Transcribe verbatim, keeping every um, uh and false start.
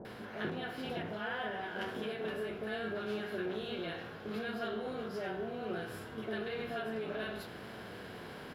A minha filha Clara, aqui representando a minha família, os meus alunos e alunas, que também me fazem lembrar dos